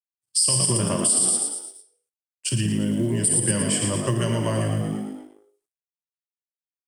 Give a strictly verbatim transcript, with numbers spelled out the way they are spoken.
Software House, czyli my głównie skupiamy się na programowaniu,